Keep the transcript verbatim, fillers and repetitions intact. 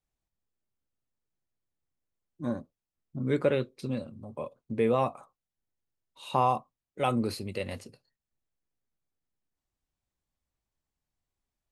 うん。上からよっつめなの。なんか、ベは、ハラングスみたいなやつだ。